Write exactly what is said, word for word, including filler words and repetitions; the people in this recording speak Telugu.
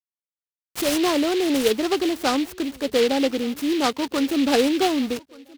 చైనాలో నేను ఎదురవగల సాంస్కృతిక తేడాల గురించి నాకు కొంచెం భయంగా ఉంది.